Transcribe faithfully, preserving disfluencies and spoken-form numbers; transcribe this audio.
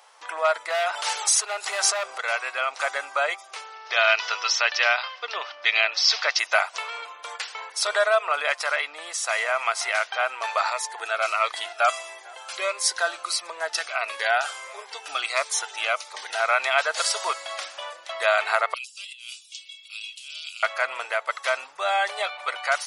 keluarga senantiasa berada dalam keadaan baik dan tentu saja penuh dengan sukacita. Saudara, melalui acara ini saya masih akan membahas kebenaran Alkitab dan sekaligus mengajak Anda untuk melihat setiap kebenaran yang ada tersebut. Dan harapan saya, Anda akan mendapatkan banyak berkat